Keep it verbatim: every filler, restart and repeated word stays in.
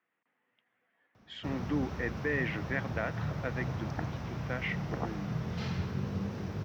Son dos est beige verdâtre avec de petites taches brunes.